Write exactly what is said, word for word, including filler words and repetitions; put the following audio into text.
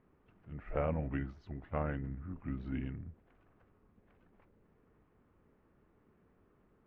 in Entfernung wenigstens so einen kleinen Hügel sehen.